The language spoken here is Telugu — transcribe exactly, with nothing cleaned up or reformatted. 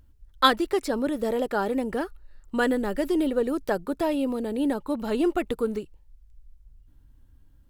అధిక చమురు ధరల కారణంగా మన నగదు నిల్వలు తగ్గుతాయేమోనని నాకు భయం పట్టుకుంది.